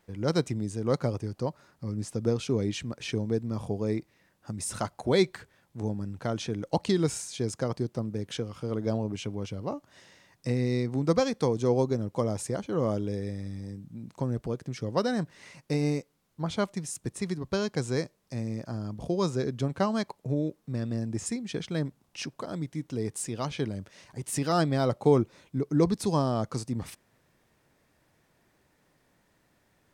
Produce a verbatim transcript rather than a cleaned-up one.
לא ידעתי מי זה, לא הכרתי אותו, אבל מסתבר שהוא האיש שעומד מאחורי המשחק קווייק, והוא המנכ"ל של אוקילוס, שהזכרתי אותם בהקשר אחר לגמרי בשבוע שעבר, והוא מדבר איתו, ג'ו רוגן, על כל העשייה שלו, על כל מיני פרויקטים שהוא עבד עליהם. מה שאהבתי ספציפית בפרק הזה, הבחור הזה, ג'ון קרמק, הוא מהמהנדסים שיש להם תשוקה אמיתית ליצירה שלהם. היצירה היא מעל הכל, לא, לא בצורה כזאת עם